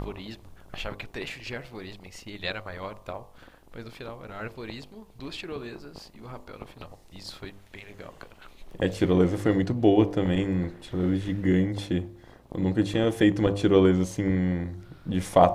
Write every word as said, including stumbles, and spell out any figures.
arvorismo. Achava que o trecho de arvorismo em si ele era maior e tal. Mas no final era arvorismo, duas tirolesas e o rapel no final. Isso foi bem legal, cara. É, a tirolesa foi muito boa também. Tirolesa gigante. Eu nunca tinha feito uma tirolesa assim, de fato.